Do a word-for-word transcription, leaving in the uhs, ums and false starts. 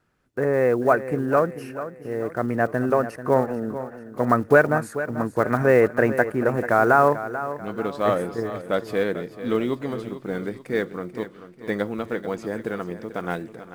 eh, walking lunge, eh, caminata en lunge con, con mancuernas, con mancuernas de treinta kilos de cada lado. No, pero sabes, Este, está chévere. Lo único que me sorprende es que de pronto tengas una frecuencia de entrenamiento tan alta.